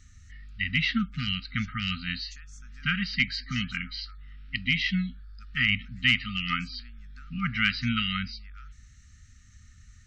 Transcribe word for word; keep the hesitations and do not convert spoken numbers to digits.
The additional part comprises thirty-six contacts, additional eight data lines or addressing lines,